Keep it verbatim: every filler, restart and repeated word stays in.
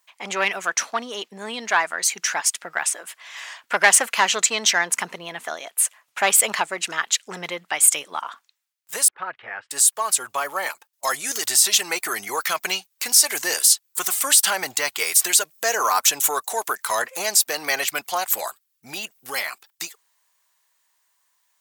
and join over twenty-eight million drivers who trust Progressive. Progressive Casualty Insurance Company and Affiliates. Price and coverage match limited by state law. This podcast is sponsored by Ramp. Are you the decision maker in your company? Consider this. For the first time in decades, there's a better option for a corporate card and spend management platform. Meet Ramp, the